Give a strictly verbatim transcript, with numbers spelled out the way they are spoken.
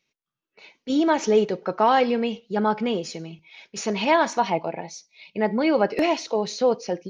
Piimas leidub ka kaaliumi ja magneesiumi, mis on heas vahekorras ja nad mõjuvad üheskoos soodsalt